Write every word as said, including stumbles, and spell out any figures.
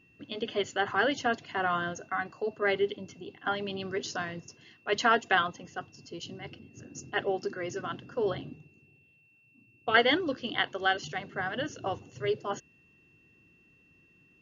indicates that highly charged cations are incorporated into the aluminium-rich zones by charge balancing substitution mechanisms at all degrees of undercooling. By then looking at the lattice strain parameters of three plus